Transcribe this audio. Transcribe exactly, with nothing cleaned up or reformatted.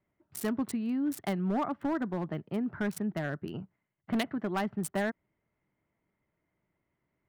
Simple to use and more affordable than in-person therapy. Connect with a licensed therapist.